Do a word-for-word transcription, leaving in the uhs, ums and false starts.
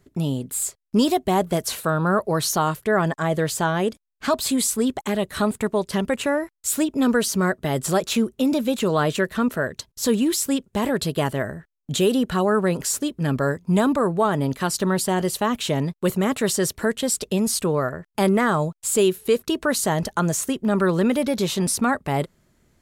needs. Need a bed that's firmer or softer on either side? Helps you sleep at a comfortable temperature? Sleep Number Smart Beds let you individualize your comfort, so you sleep better together. J D Power ranks Sleep Number number one in customer satisfaction with mattresses purchased in-store. And now, save fifty percent on the Sleep Number Limited Edition Smart Bed